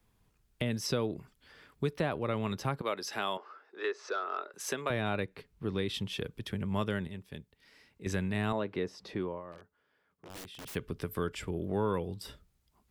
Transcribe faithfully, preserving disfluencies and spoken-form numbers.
And so with that, what I want to talk about is how this uh, symbiotic relationship between a mother and infant is analogous to our relationship with the virtual world